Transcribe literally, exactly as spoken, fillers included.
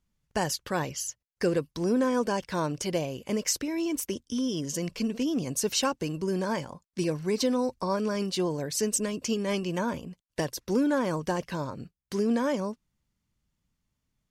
Best price. Go to Blue Nile dot com today and experience the ease and convenience of shopping Blue Nile, the original online jeweler since nineteen ninety-nine. That's Blue Nile dot com. Blue Nile